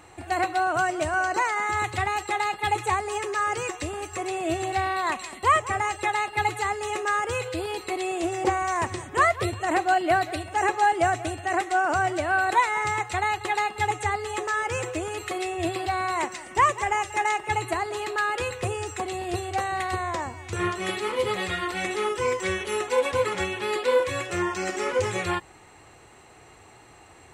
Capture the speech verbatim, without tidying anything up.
तर बोल्यो रे कड़ा कड़ा कड़ चाली मारी तीतरी रे कड़ा कड़ा कड़ चाली मारी तीतरी रे तीतर बोल्यो तीतर बोल्यो तीतर बोल्यो रे कड़ा कड़ा कड़ चाली मारी तीतरी रे कड़ा कड़ा कड़ चाली मारी तीतरी रे।